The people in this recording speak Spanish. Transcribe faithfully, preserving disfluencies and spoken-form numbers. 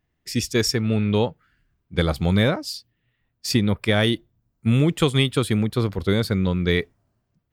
existe ese mundo de las monedas, sino que hay muchos nichos y muchas oportunidades en donde